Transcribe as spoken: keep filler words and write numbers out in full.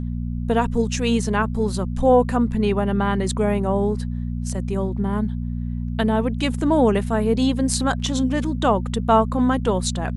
"But apple trees and apples are poor company when a man is growing old," said the old man, "and I would give them all if I had even so much as a little dog to bark on my doorstep."